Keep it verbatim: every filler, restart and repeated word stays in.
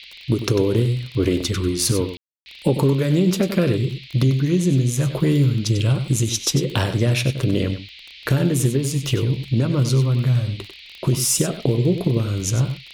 butoore burengyerwe izooba. Okuruga nyenkya kare diguri ziniza kweyongyera zihikye ahari ashatu n'emwe kandi zibe zityo n'amazooba gandi kuhisa orw'okubanza